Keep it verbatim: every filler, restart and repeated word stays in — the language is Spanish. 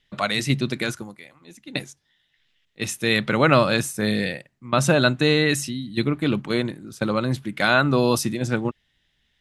aparece y tú te quedas como que, ¿ese quién es? Este, pero bueno, este, más adelante sí, yo creo que lo pueden, se lo van explicando, si tienes algún